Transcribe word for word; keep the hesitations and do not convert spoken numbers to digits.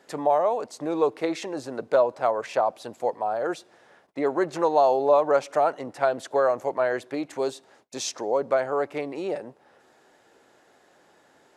tomorrow. Its new location is in the Bell Tower Shops in Fort Myers. The original La Ola restaurant in Times Square on Fort Myers Beach was destroyed by Hurricane Ian.